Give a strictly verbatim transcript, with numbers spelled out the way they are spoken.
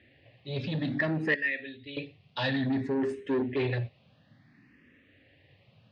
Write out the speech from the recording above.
If he becomes a liability, I will be forced to clean up.